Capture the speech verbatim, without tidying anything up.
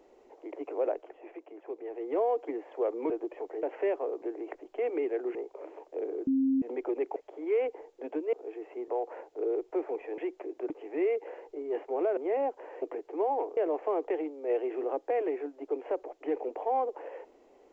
Il dit que voilà, qu'il suffit qu'il soit bienveillant, qu'il soit mode d'adoption pleine. Pas faire de lui expliquer, mais la logique euh, méconnaît qui est de donner, j'ai essayé bon, euh, peu fonctionner, de l'activer, et à ce moment-là, la manière, complètement, à l'enfant un père et une mère. Et je le rappelle, et je le dis comme ça pour bien comprendre,